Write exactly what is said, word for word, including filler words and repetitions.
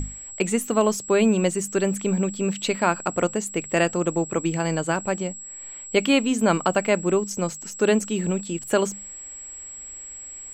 Existovalo spojení mezi studentským hnutím v Čechách a protesty, které tou dobou probíhaly na západě? Jaký je význam a také budoucnost studentských hnutí v celos